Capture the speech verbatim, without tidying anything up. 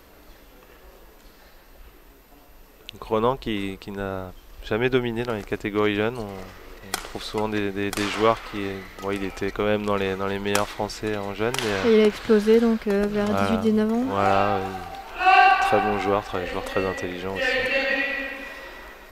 Grenan qui, qui n'a jamais dominé dans les catégories jeunes. On, on trouve souvent des, des, des joueurs qui... Bon, il était quand même dans les, dans les meilleurs français en jeunes. Mais, Et il a explosé donc euh, vers voilà, dix-huit dix-neuf ans. Voilà, oui. Très bon joueur, très, joueur très intelligent aussi.